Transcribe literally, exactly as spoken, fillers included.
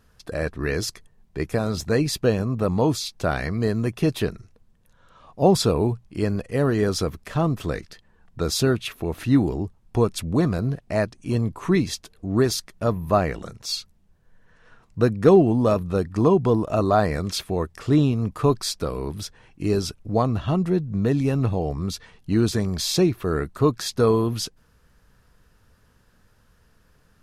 at risk because they spend the most time in the kitchen. Also, in areas of conflict, the search for fuel puts women at increased risk of violence. The goal of the Global Alliance for Clean Cook Stoves is one hundred million homes using safer cook stoves.